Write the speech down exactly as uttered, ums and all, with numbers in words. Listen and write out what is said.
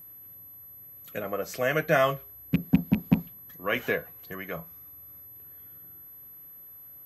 And I'm going to slam it down right there. Here we go.